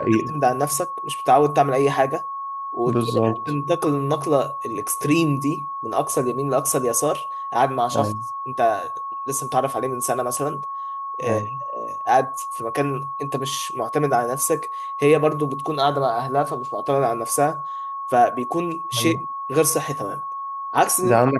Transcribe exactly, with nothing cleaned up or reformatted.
معتمد على نفسك، مش متعود تعمل اي حاجه، بالظبط. وتنتقل النقله الاكستريم دي من اقصى اليمين لاقصى اليسار، قاعد مع أيوة. شخص انت لسه متعرف عليه من سنه مثلا، آه، أيوة. آه، قاعد في مكان انت مش معتمد على نفسك، هي برضو بتكون قاعده مع اهلها فمش معتمده على نفسها، فبيكون أيوة. شيء غير صحي تماما. عكس ان ده انت عندك